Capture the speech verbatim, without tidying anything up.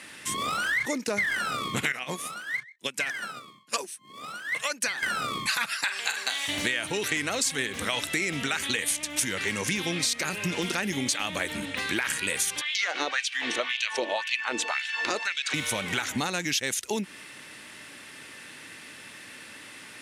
Runter, rauf, runter, rauf, runter. Wer hoch hinaus will, braucht den Blachlift. Für Renovierungs-, Garten- und Reinigungsarbeiten. Blachlift. Ihr Arbeitsbühnenvermieter vor Ort in Ansbach. Partnerbetrieb von Blachmalergeschäft und...